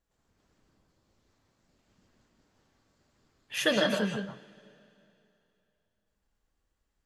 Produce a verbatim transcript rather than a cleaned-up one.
是的，是的。